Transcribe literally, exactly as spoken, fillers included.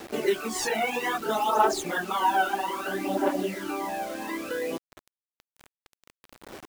They can say I've lost my mind.